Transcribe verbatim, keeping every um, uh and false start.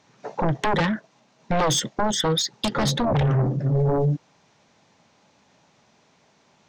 cultura, los usos y costumbres.